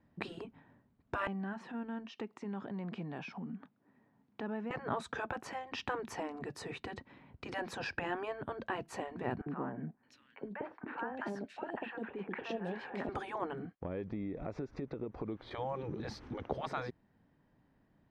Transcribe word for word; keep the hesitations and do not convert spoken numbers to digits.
Okay. Bei Nashörnern steckt sie noch in den Kinderschuhen. Dabei werden aus Körperzellen Stammzellen gezüchtet, die dann zu Spermien und Eizellen werden sollen. Im besten Fall eine vollöffentliche Quelle für Embryonen. Weil die assistierte Reproduktion ist mit großer Sicherheit